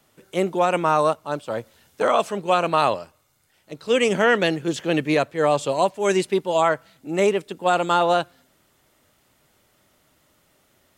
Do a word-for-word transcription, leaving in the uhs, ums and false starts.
in Guatemala, I'm sorry, they're all from Guatemala, including Herman, who's going to be up here also. All four of these people are native to Guatemala.